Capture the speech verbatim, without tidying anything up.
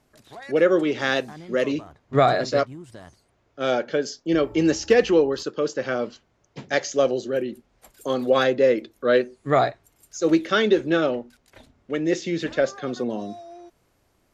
whatever we had ready. Right. Because, uh, you know, in the schedule, we're supposed to have X levels ready on Y date, right? Right. So we kind of know when this user test comes along,